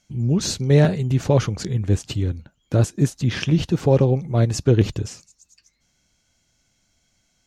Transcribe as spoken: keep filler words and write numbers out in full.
muss mehr in die Forschung investieren. Das ist die schlichte Forderung meines Berichtes.